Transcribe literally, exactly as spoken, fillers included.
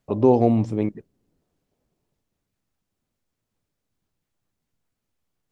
ارضهم في بنج...